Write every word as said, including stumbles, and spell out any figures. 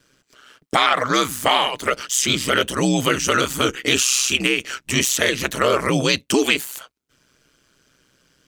Par le ventre, si je le trouve, je le veux échiner. Tu sais, je te le roué tout vif.